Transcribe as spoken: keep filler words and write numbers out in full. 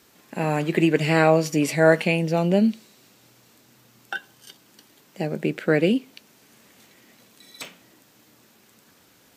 Uh, you could even house these hurricanes on them. That would be pretty.